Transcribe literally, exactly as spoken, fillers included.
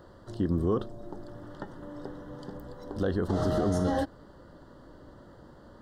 geben wird. Gleich öffnet sich irgendwo eine Tür.